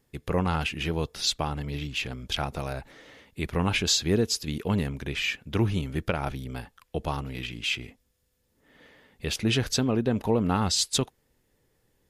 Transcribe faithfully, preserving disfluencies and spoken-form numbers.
i pro náš život s Pánem Ježíšem, přátelé, i pro naše svědectví o něm, když druhým vyprávíme o Pánu Ježíši. Jestliže chceme lidem kolem nás cokoliv